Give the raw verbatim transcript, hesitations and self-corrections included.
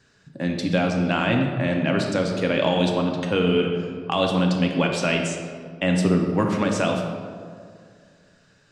in two thousand nine, and ever since I was a kid, I always wanted to code, I always wanted to make websites and sort of work for myself.